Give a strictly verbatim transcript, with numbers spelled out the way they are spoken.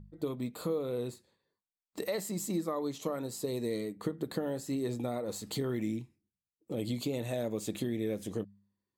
though, because the S E C is always trying to say that cryptocurrency is not a security. Like, you can't have a security that's a crypto.